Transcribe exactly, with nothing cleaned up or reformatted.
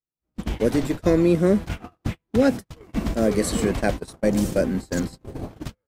What did you call me, huh? What? Oh, I guess I should have tapped the Spidey button since